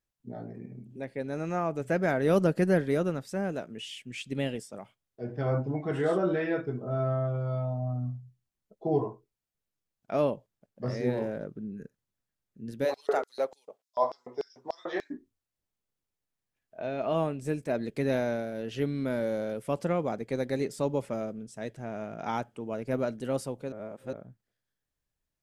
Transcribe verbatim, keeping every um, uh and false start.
يعني لكن ان انا اقعد اتابع رياضة كده، الرياضة نفسها لا، مش مش دماغي الصراحة. انت انت ممكن رياضة اللي هي تبقى كورة اه. بس. آه، بن- بالنسبة لي المتعة كلها كورة. اه بتتمرن جيم. اه آه، نزلت قبل كده جيم آه، فترة، بعد كده جالي إصابة، فمن ساعتها قعدت، وبعد كده بقى الدراسة وكده.